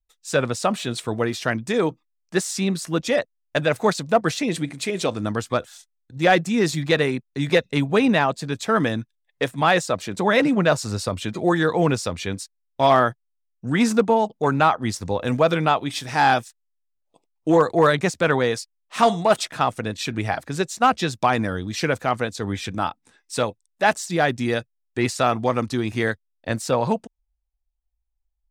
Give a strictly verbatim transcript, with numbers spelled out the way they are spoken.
set of assumptions for what he's trying to do, this seems legit. And then, of course, if numbers change, we can change all the numbers. But the idea is you get a you get a way now to determine if my assumptions or anyone else's assumptions or your own assumptions are reasonable or not reasonable, and whether or not we should have, or or I guess better way is, how much confidence should we have? Because it's not just binary. We should have confidence or we should not. So that's the idea based on what I'm doing here. And so I hope